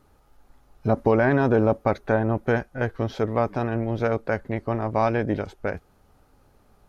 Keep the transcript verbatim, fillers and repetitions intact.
La polena della Partenope è conservata nel Museo tecnico navale di La Spezia.